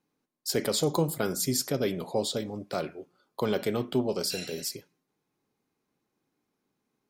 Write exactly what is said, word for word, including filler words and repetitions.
Se casó con Francisca de Hinojosa y Montalvo, con la que no tuvo descendencia.